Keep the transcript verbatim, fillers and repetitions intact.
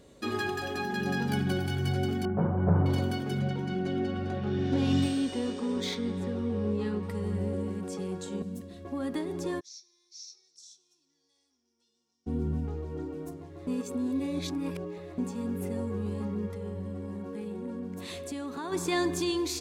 像今世